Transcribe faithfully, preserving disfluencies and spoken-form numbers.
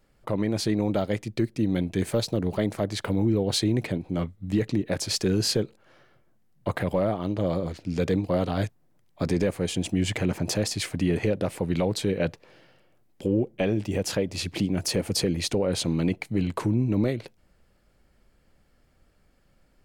komme ind og se nogen, der er rigtig dygtige, men det er først, når du rent faktisk kommer ud over scenekanten og virkelig er til stede selv, og kan røre andre og lade dem røre dig. Og det er derfor, jeg synes, musical er fantastisk, fordi her der får vi lov til at bruge alle de her tre discipliner til at fortælle historier, som man ikke ville kunne normalt.